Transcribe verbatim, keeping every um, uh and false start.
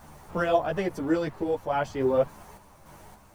Braille. I think it's a really cool, flashy look.